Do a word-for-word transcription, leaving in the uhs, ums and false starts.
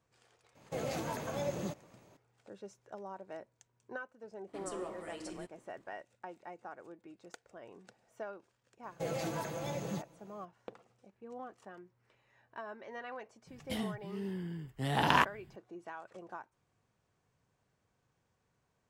There's just a lot of it. Not that there's anything wrong with here, like I said, but I, I thought it would be just plain. So, yeah, get some off if you want some. Um, and then I went to Tuesday morning. I already took these out and got